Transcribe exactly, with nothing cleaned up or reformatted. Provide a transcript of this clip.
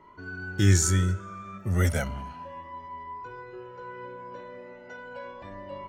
Easy rhythm.